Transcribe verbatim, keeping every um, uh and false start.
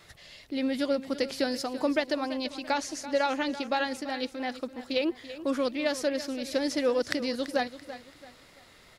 Les mesures de protection sont complètement inefficaces, c'est de l'argent qui est balancé dans les fenêtres pour rien. Aujourd'hui, la seule solution, c'est le retrait des ours dans les...